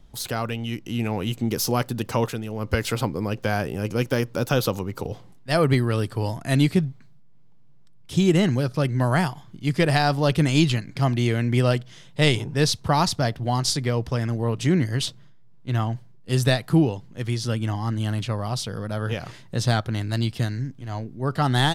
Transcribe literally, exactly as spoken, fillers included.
scouting, you you know, you can get selected to coach in the Olympics or something like that. You know, like like that, that type of stuff would be cool. That would be really cool. And you could key it in with like morale. You could have like an agent come to you and be like, hey, this prospect wants to go play in the World Juniors. You know, is that cool? If he's like, you know, on the N H L roster or whatever yeah. is happening, then you can, you know, work on that.